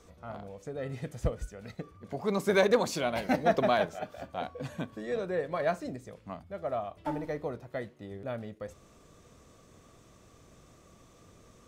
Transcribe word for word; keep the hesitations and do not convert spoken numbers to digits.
はい、あの世代で言うとそうですよね僕の世代でも知らないです。もっと前です、はい、っていうので、まあ、安いんですよ、はい、だからアメリカイコール高いっていうラーメン一杯